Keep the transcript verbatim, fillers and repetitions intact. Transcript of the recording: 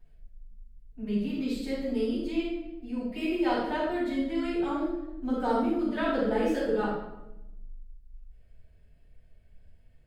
मिगी निश्चत नेईं जे यूके दी यात्रा पर जंदे होई अ'ऊं मकामी मुद्रा बदलाई सकगा।